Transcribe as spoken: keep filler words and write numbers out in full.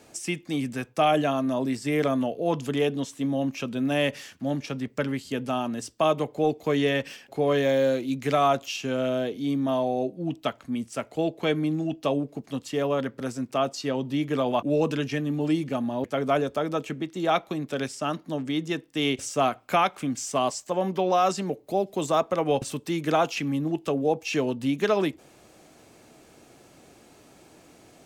sitnih detalja analizirano od vrijednosti momčadi, ne momčadi prvih jedanaest, pa do koliko je koje igrač imao utakmica, koliko je minuta ukupno cijela reprezentacija odigrala u određenim ligama, tako dalje, tako da će biti jako interesantno vidjeti sa kakvim sastavom dolazimo, koliko zapravo su ti igrači minuta uopće odigrali.